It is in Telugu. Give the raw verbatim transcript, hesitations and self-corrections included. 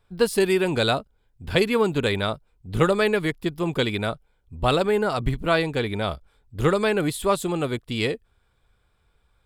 పెద్ద శరీరం గల, ధైర్యవంతుడైన, దృఢమైన వ్యక్తిత్వం కలిగిన, బలమైన అభిప్రాయం కలిగిన, దృఢమైన విశ్వాసమున్న వ్యక్తియే